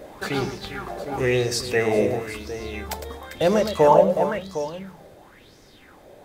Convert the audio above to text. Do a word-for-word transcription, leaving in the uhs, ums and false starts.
Sí. Este... M. Cohen.